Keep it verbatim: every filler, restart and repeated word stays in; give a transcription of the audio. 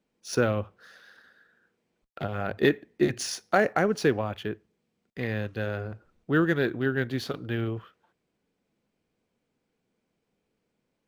So, uh, it it's I I would say watch it, and, uh, we were gonna we were gonna do something new